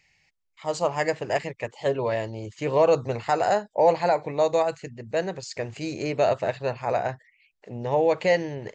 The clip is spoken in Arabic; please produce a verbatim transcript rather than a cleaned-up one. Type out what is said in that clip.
حصل حاجة في الآخر كانت حلوة يعني، في غرض من الحلقة. أول الحلقة كلها ضاعت في الدبانة، بس كان في إيه بقى في آخر الحلقة؟ إن هو كان